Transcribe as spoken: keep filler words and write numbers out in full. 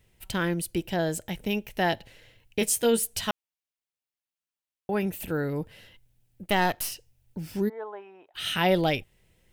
times because I think that it's those times going through that really highlight